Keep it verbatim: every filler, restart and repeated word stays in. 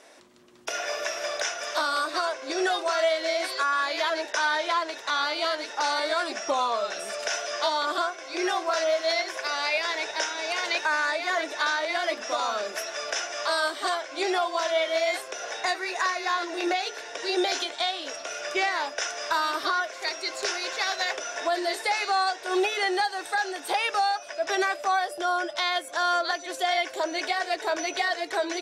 Uh-huh, you know what it is. Ionic, ionic, ionic, ionic bars. Uh-huh, you know what it is. Ionic, ionic, ionic, ionic bars. Uh-huh, you know what it is. Every ion we make, we make it eight. Yeah, uh-huh. Attracted to each other. When they're stable, don't need another from the table. Up in our forest known as electrostatic. Come together, come together, come together.